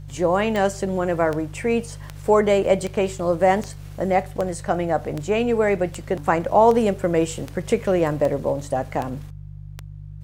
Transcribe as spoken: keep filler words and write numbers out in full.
join us in one of our retreats, four-day educational events. The next one is coming up in January, but you can find all the information, particularly on better bones dot com.